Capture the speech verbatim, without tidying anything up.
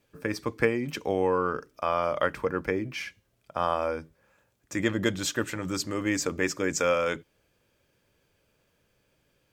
Facebook page or uh, our Twitter page uh, to give a good description of this movie. So basically it's a